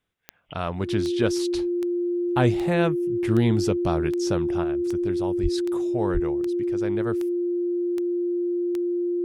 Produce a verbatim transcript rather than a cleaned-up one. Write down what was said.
um, which is just, I have dreams about it sometimes, that there's all these corridors, because I never